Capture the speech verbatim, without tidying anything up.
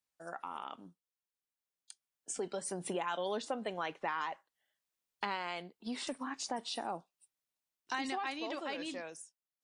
um, Sleepless in Seattle or something like that. And you should watch that show. I know. I need to, I need, shows.